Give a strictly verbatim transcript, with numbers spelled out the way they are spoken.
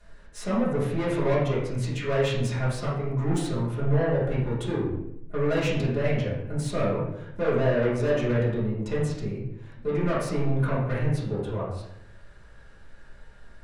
Some of the fearful objects and situations have something gruesome for normal people too, a relation to danger, and so, though they are exaggerated in intensity, they do not seem incomprehensible to us.